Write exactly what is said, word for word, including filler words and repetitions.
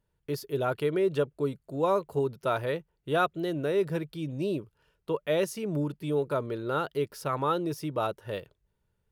इस इलाके में जब कोई कुआं खोदता है, या अपने नए घर की नींव, तो ऐसी मूर्तियों का मिलना, एक सामान्य सी बात है